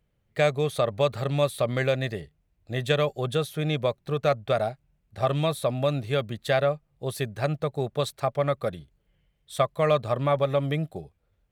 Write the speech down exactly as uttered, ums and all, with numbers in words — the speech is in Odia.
ଚିକାଗୋ ସର୍ବଧର୍ମ ସମ୍ମିଳନୀରେ ନିଜର ଓଜସ୍ୱିନୀ ବକ୍ତୃତା ଦ୍ୱାରା ଧର୍ମ ସମ୍ବନ୍ଧୀୟ ବିଚାର ଓ ସିଦ୍ଧାନ୍ତକୁ ଉପସ୍ଥାପନ କରି ସକଳ ଧର୍ମାବଲମ୍ବୀଙ୍କୁ